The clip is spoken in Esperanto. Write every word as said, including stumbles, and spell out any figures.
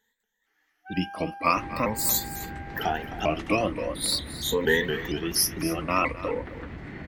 Li kompatas kaj pardonos, solenis Leonardo.